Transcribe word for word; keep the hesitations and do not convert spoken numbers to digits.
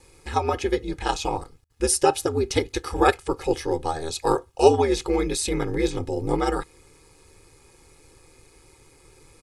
how much of it you pass on. The steps that we take to correct for cultural bias are always going to seem unreasonable, no matter